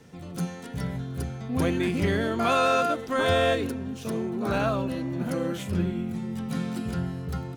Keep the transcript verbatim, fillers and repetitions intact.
When they hear mother praying so loud in her sleep.